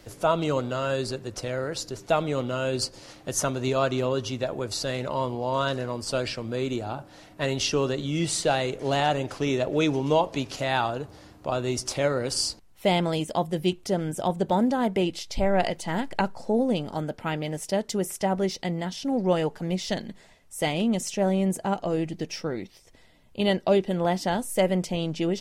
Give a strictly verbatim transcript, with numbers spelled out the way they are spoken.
Thumb your nose at the terrorists, to thumb your nose at some of the ideology that we've seen online and on social media, and ensure that you say loud and clear that we will not be cowed by these terrorists. Families of the victims of the Bondi Beach terror attack are calling on the Prime Minister to establish a National Royal Commission, saying Australians are owed the truth. In an open letter, seventeen Jewish